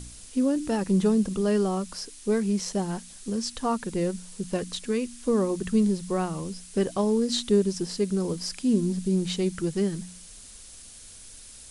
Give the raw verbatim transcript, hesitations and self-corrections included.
He went back and joined the Blaylocks, where he sat, less talkative, with that straight furrow between his brows that always stood as a signal of schemes being shaped within.